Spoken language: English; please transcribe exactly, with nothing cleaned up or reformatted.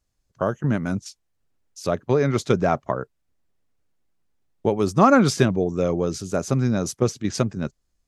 prior commitments. So I completely understood that part. What was not understandable, though, was is that something that was supposed to be something that's